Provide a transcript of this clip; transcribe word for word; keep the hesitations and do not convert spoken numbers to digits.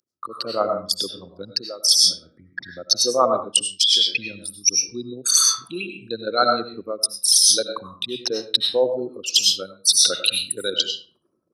kotera z dobrą wentylacją, najlepiej klimatyzowanych oczywiście, pijąc dużo płynów i generalnie prowadząc lekką dietę, typowy, oszczędzający taki reżim.